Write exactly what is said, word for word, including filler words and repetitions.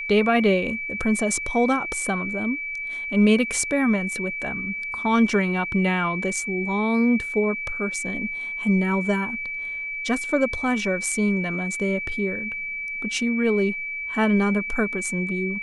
Day by day, the princess pulled up some of them and made experiments with them, conjuring up now this longed-for person and now that, just for the pleasure of seeing them as they appeared. But she really had another purpose in view.